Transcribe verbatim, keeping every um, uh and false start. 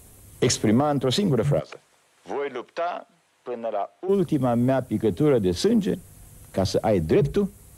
exprima într-o singură frază: voi lupta până la ultima mea picătură de sânge ca să ai dreptul